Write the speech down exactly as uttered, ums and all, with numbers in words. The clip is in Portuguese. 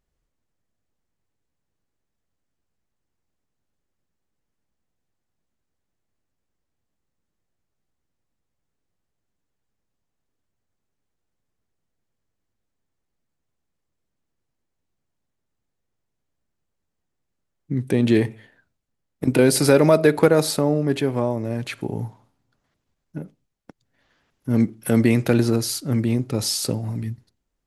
Entendi. Então eles fizeram uma decoração medieval, né? Tipo, am- ambientaliza ambientação. ambi-